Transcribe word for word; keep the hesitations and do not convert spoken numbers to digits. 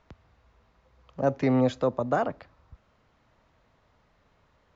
а ты мне что подарок